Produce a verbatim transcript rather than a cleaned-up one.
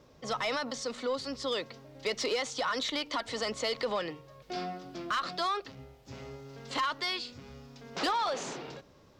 Also einmal bis zum Floß und zurück. Wer zuerst hier anschlägt, hat für sein Zelt gewonnen. Achtung! Fertig! Los!